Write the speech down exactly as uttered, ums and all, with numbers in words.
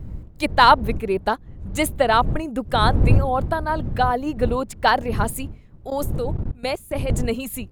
ਕਿਤਾਬ ਵਿਕਰੇਤਾ ਜਿਸ ਤਰ੍ਹਾਂ ਆਪਣੀ ਦੁਕਾਨ 'ਤੇ ਔਰਤਾਂ ਨਾਲ ਗਾਲੀ ਗਲੋਚ ਕਰ ਰਿਹਾ ਸੀ, ਉਸ ਤੋਂ ਮੈਂ ਸਹਿਜ ਨਹੀਂ ਸੀ